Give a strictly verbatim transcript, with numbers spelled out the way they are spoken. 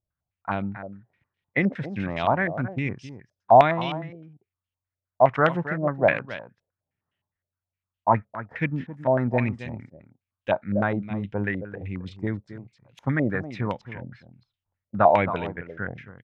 Um, interestingly, I don't think he is. I, after everything I've read, I, I couldn't find anything that made me believe that he was guilty. For me, there's two options that I believe are true.